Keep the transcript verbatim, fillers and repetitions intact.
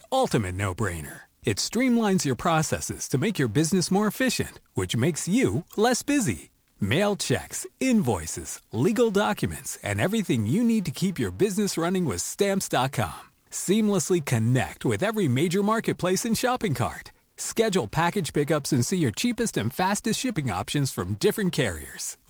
Ultimate no-brainer. It streamlines your processes to make your business more efficient, which makes you less busy. Mail checks, invoices, legal documents, and everything you need to keep your business running with Stamps dot com. Seamlessly connect with every major marketplace and shopping cart. Schedule package pickups and see your cheapest and fastest shipping options from different carriers.